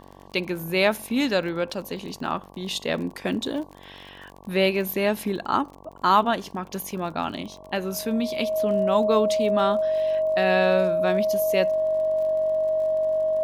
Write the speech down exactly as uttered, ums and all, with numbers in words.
denke sehr viel darüber tatsächlich nach, wie ich sterben könnte. Wäge sehr viel ab, aber ich mag das Thema gar nicht. Also es ist für mich echt so ein No-Go-Thema, äh, weil mich das sehr